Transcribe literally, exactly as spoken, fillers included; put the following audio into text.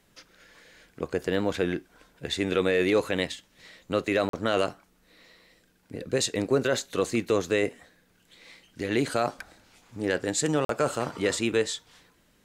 Los que tenemos el, el síndrome de Diógenes, no tiramos nada. Mira, ¿ves? Encuentras trocitos de, de lija. Mira, te enseño la caja y así ves